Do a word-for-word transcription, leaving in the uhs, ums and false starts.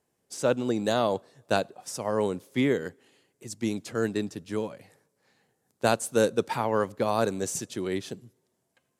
Suddenly now that sorrow and fear is being turned into joy. That's the, the power of God in this situation.